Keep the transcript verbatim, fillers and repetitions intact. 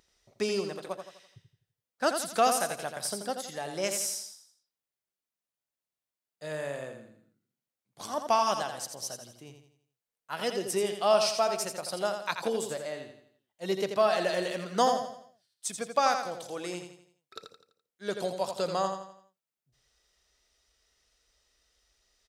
P ou n'importe quoi. Quand tu casses avec la personne, quand tu la laisses, euh, prends part de la responsabilité. Arrête de dire « Ah, oh, je ne suis pas avec cette personne-là à cause de elle. Elle n'était pas... Elle, elle, elle, » Non! Tu ne peux pas contrôler le comportement